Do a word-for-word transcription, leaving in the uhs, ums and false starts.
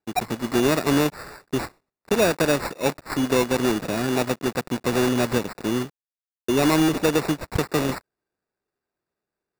wychodzi junior, ono jest tyle teraz opcji do ogarnięcia, nawet na takim poziomie menadżerskim. Ja mam myślę dosyć przez to, że